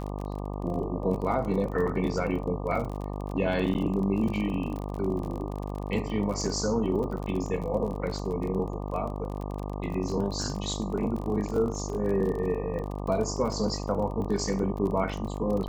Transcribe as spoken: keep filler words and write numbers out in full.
o, o conclave, né, para organizarem o conclave. E aí, no meio de do, entre uma sessão e outra, que eles demoram para escolher um novo papa, eles vão descobrindo coisas, é, é, várias situações que estavam acontecendo ali por baixo dos panos.